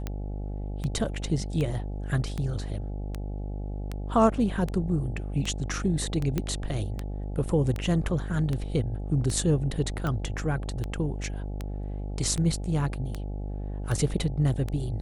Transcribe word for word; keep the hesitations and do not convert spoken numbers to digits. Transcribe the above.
He touched his ear and healed him. Hardly had the wound reached the true sting of its pain before the gentle hand of him whom the servant had come to drag to the torture dismissed the agony as if it had never been.